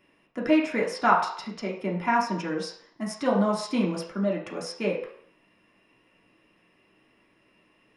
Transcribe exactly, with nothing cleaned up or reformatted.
The Patriot stopped to take in passengers, and still no steam was permitted to escape.